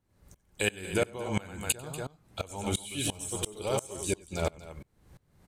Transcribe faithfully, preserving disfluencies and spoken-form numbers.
Elle est d'abord mannequin avant de suivre un photographe au Vietnam.